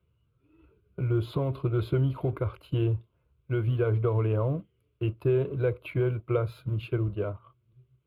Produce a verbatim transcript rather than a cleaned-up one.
Le centre de ce micro-quartier, le village d'Orléans, était l'actuelle place Michel-Audiard.